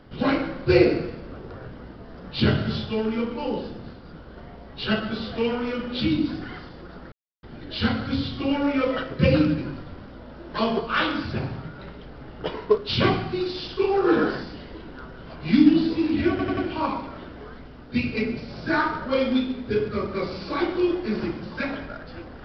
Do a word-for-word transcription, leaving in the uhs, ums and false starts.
right there. Check the story of Moses. Check the story of Jesus. Check the story of David, of Isaac. Check these stories. You see him apart. The exact way we, the, the, the cycle is exact.